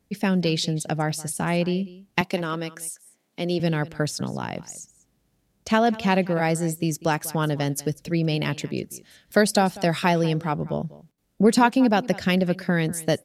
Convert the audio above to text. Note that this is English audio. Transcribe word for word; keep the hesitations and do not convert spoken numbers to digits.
foundations of our society, economics, and even our personal lives. Taleb categorizes these black swan events with three main attributes. First off, they're highly improbable. We're talking about the kind of occurrence that